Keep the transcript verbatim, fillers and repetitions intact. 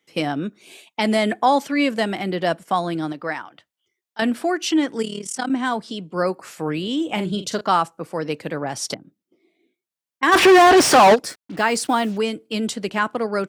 him, and then all three of them ended up falling on the ground. Unfortunately, somehow he broke free and he took off before they could arrest him. After that assault, Guy Swan went into the Capitol